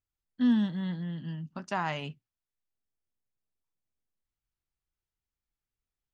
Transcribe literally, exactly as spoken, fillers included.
อืมอืมอืมอืมเข้าใจ